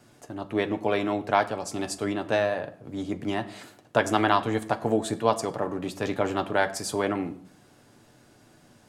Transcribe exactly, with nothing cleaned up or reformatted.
na tu jednu kolejnou tráť a vlastně nestojí na té výhybně, tak znamená to, že v takovou situaci opravdu, když jste říkal, že na tu reakci jsou jenom